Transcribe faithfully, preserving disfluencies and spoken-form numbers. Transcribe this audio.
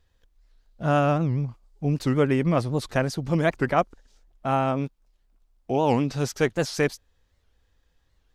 ähm, um zu überleben, also wo es keine Supermärkte gab. Ähm, und hast gesagt, dass selbst